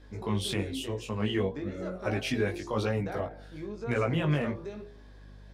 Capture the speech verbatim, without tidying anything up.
un consenso, sono io, ehm, a decidere che cosa entra nella mia mem